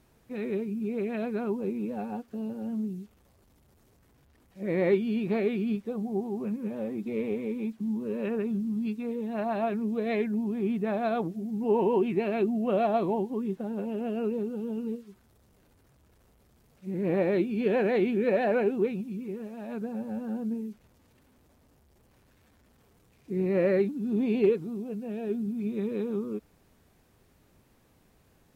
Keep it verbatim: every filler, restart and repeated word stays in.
Hey, hey, come on, I get where we can, when we don't know that we are. Hey, hey, we are. Hey, we are.